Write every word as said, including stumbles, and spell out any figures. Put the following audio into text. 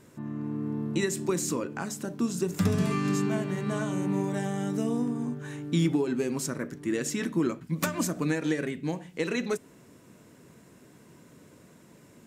Y después sol. Hasta tus defectos me han enamorado. Y volvemos a repetir el círculo. Vamos a ponerle ritmo. El ritmo es...